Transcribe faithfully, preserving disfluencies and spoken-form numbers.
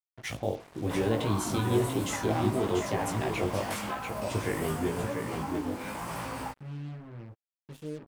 之后，我觉得这些因素全部都加起来之后，就是人晕了，是人晕了。其实